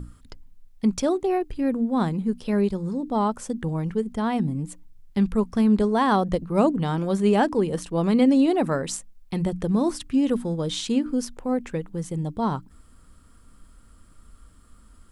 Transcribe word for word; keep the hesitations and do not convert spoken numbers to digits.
until there appeared one who carried a little box adorned with diamonds and proclaimed aloud that Grognon was the ugliest woman in the universe, and that the most beautiful was she whose portrait was in the box.